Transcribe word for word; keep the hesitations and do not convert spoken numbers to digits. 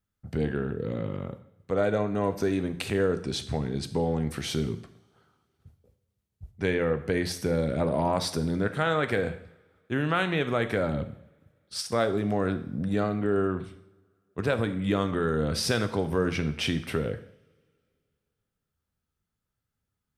bigger. Uh, but I don't know if they even care at this point. It's Bowling for Soup. They are based uh, out of Austin, and they're kind of like a, they remind me of like a slightly more younger, or definitely younger, uh, cynical version of Cheap Trick.